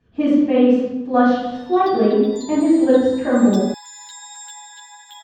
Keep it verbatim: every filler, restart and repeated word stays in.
His face flushed slightly and his lips trembled.